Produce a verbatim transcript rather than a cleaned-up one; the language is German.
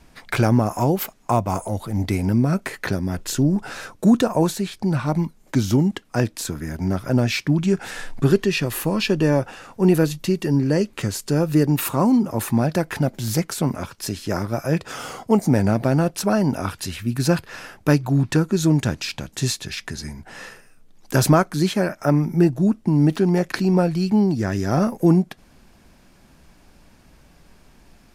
Klammer auf, aber auch in Dänemark, Klammer zu, gute Aussichten haben, gesund alt zu werden. Nach einer Studie britischer Forscher der Universität in Leicester werden Frauen auf Malta knapp sechsundachtzig Jahre alt und Männer beinahe zweiundachtzig, wie gesagt, bei guter Gesundheit statistisch gesehen. Das mag sicher am guten Mittelmeerklima liegen, ja, ja, und